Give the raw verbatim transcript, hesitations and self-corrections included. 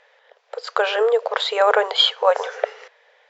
подскажи мне курс евро на сегодня